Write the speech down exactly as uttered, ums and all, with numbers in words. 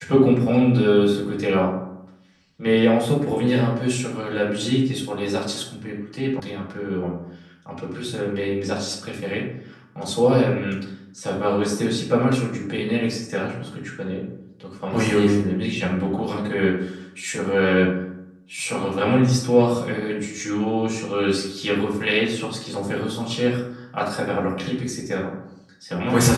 Je peux comprendre de ce côté-là. Mais en soi, pour revenir un peu sur, heu, la musique et sur les artistes qu'on peut écouter, porter un peu, heu, un peu plus, heu, mes mes artistes préférés. En soi, hem, ça va rester aussi pas mal sur du P N L et cetera, je pense que tu connais. Donc vraiment Oui, oui, c'est c'est oui. de la musique que j'aime beaucoup rien que sur, heu, sur vraiment l'histoire, heu, du duo, sur, heu, ce qu'ils reflètent, sur ce qu'ils ont fait ressentir à travers leurs clips et cetera. C'est vraiment Ouais, ça